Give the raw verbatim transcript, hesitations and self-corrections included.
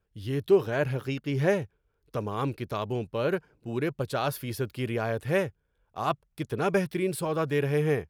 یہ تو غیر حقیقی ہے! تمام کتابوں پر پورے پچاس فیصد کی رعایت ہے۔ آپ کتنا بہترین سودا دے رہے ہیں۔